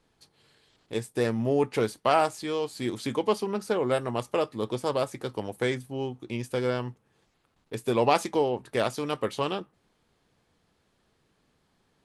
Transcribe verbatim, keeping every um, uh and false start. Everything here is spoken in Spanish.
Este, mucho espacio. Si, si ocupas un celular nomás para las cosas básicas como Facebook, Instagram, este, lo básico que hace una persona,